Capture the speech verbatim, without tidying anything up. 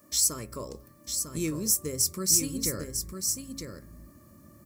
cycle. cycle. Use this procedure. Use this procedure.